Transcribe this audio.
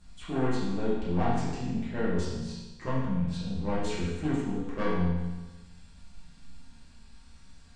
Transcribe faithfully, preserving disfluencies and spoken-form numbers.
Towards it led laxity and carelessness, drunkenness, and vice were fearfully prevalent.